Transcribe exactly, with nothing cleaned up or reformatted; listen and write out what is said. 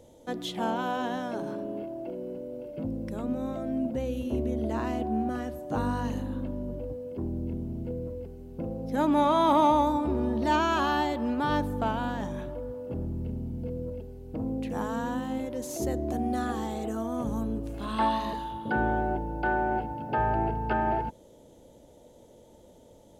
A child, come on baby, light my fire. Come on, light my fire. Try to set the night on fire.